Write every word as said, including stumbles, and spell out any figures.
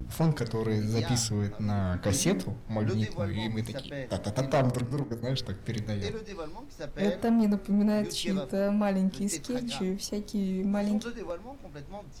Фон, который записывает на кассету магнитную, и мы такие та-та-та-там друг друга, знаешь, так передаем. Это мне напоминает чьи-то маленькие скетчи, всякие маленькие